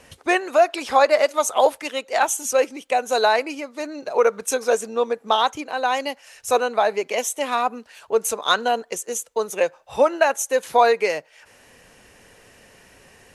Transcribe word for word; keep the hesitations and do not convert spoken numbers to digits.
Bin wirklich heute etwas aufgeregt. Erstens, weil ich nicht ganz alleine hier bin oder beziehungsweise nur mit Martin alleine, sondern weil wir Gäste haben. Und zum anderen, es ist unsere hundertste Folge.